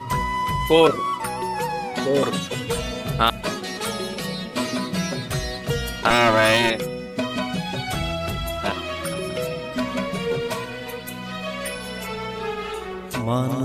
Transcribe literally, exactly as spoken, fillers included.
Four four हाँ हाँ भाई हाँ।